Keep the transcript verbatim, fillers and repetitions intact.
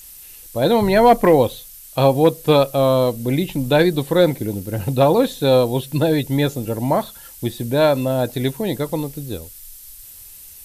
Поэтому у меня вопрос. А вот а, лично Давиду Френкелю, например, удалось а, установить мессенджер Мах у себя на телефоне, как он это делал?